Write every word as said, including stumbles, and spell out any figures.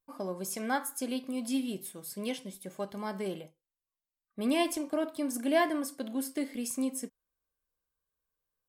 восемнадцатилетнюю девицу с внешностью фотомодели. Меня этим кротким взглядом из-под густых ресниц